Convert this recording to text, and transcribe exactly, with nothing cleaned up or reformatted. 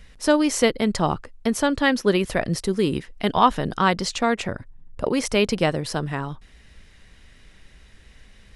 So we sit and talk, and sometimes Liddy threatens to leave, and often I discharge her, but we stay together somehow.